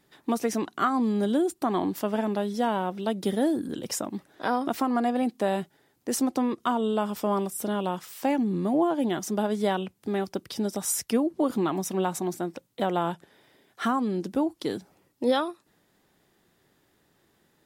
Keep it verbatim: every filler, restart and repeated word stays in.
Man måste liksom anlita någon för varenda jävla grej liksom. Ja. Vad fan, man är väl inte... Det är som att de alla har förvandlats till alla femåringar som behöver hjälp med att typ knyta skorna. Måste de läsa någonstans jävla handbok i. Ja.